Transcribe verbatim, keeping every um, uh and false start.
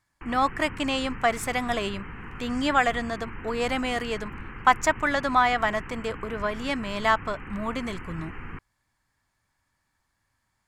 നോക്രെക്കിനെയും പരിസരങ്ങളെയും തിങ്ങിവളരുന്നതും ഉയരമേറിയതും പച്ചപ്പുള്ളതുമായ വനത്തിന്റെ ഒരു വലിയ മേലാപ്പ് മൂടിനിൽക്കുന്നു.